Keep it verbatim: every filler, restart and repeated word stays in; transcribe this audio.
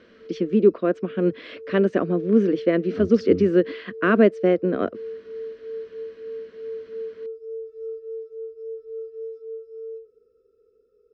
Videocalls machen, kann das ja auch mal wuselig werden. Wie versucht Absolut. ihr diese Arbeitswelten